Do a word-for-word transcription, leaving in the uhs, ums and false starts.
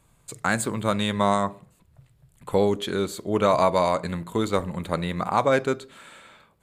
Einzelunternehmer, Coach ist oder aber in einem größeren Unternehmen arbeitet,